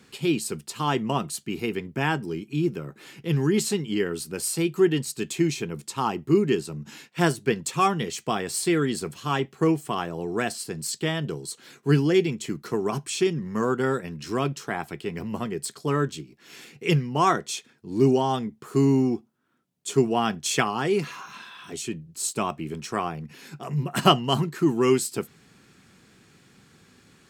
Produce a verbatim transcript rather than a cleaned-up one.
case of Thai monks behaving badly either. In recent years, the sacred institution of Thai Buddhism has been tarnished by a series of high-profile arrests and scandals relating to corruption, murder, and drug trafficking among its clergy. In March, Luang Pu Tuan Chai, I should stop even trying, a, a monk who rose to